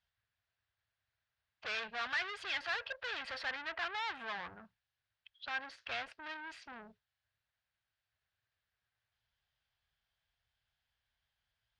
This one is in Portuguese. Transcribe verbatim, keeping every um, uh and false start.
Teve, ó, mas assim, a senhora que pensa, a senhora ainda tá novona. A senhora esquece, mas assim.